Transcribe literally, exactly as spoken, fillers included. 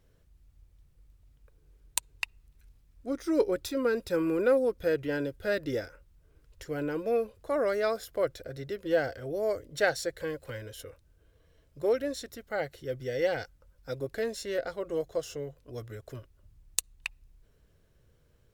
Woduru Otimantam mu na wopɛ aduane pa di a, tu anamo kɔ Royal Sport adidibea a ɛwɔ Gyase kan kwan no so. Golden City Park yɛ beae a agokansie ahodoɔ kɔ so wɔ Brekum.